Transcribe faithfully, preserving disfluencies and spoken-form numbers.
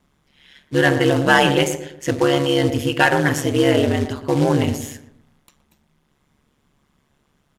Durante los bailes se pueden identificar una serie de elementos comunes.